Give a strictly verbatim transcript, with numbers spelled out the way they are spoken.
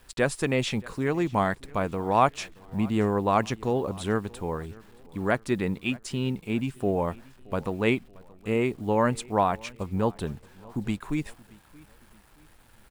destination clearly marked by the Roche Meteorological Observatory, erected in eighteen eighty-four by the late A. Lawrence Roche of Milton, who bequeathed